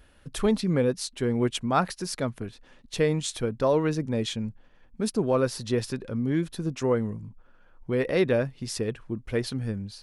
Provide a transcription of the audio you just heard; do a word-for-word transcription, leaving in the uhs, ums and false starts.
twenty minutes during which Mike's discomfort changed to a dull resignation, Mister Waller suggested a move to the drawing room, where Ada, he said, would play some hymns.